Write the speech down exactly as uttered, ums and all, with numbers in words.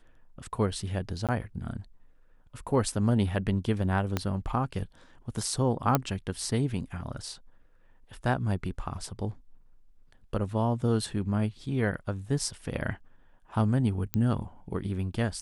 Of course he had desired none. Of course the money had been given out of his own pocket with the sole object of saving Alice, if that might be possible. But of all those who might hear of this affair, how many would know or even guess